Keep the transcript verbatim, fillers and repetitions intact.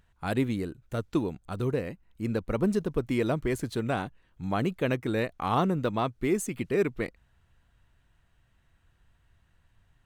அறிவியல், தத்துவம் அதோட இந்த பிரபஞ்சத்த பத்தியெல்லாம் பேசச் சொன்னா மணிக்கணக்குல ஆனந்தமா பேசிக்கிட்டே இருப்பேன்.